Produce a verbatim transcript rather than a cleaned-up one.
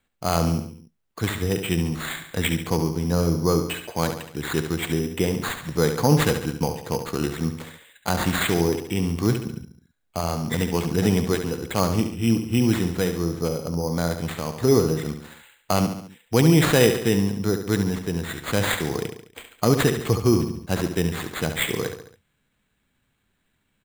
Um, Christopher Hitchens, as you probably know, wrote quite vociferously against the very concept of multiculturalism as he saw it in Britain. Um, and he wasn't living in Britain at the time. He, he, he was in favour of a, a more American-style pluralism. Um, when you say it's been, Britain has been a success story, I would say, for whom has it been a success story?